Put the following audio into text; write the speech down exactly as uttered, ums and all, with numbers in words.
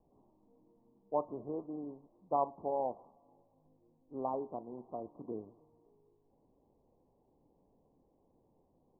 What a heavy downpour of light and insight today.